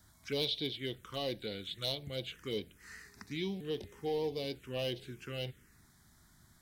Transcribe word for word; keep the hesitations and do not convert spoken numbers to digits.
just as your car does, not much good. Do you recall that drive to join